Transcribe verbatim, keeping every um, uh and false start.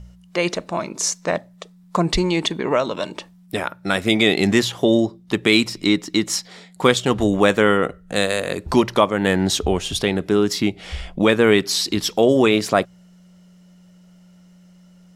data points that continue to be relevant. Yeah, and I think in, in this whole debate, it, it's questionable whether uh, good governance or sustainability, whether it's it's always like